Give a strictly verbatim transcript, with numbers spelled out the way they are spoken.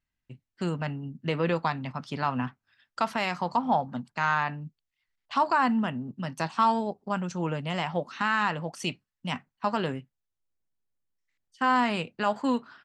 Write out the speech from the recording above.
คือมัน level เดียวกันในความคิดเรานะกาแฟเขาก็หอมเหมือนกันเท่ากันเหมือนเหมือนจะเท่า วัน ทู ทู เลยเนี่ยแหละหกสิบห้าหรือหกสิบเนี่ยเท่ากันเลยใช่แล้วคือ